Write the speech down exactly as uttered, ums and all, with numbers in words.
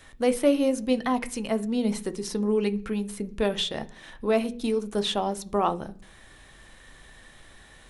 They say he has been acting as minister to some ruling prince in Persia, where he killed the Shah's brother.